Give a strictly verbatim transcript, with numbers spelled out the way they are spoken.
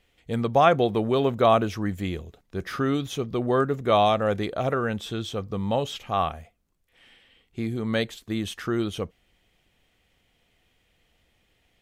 In the Bible, the will of God is revealed. The truths of the Word of God are the utterances of the Most High. He who makes these truths a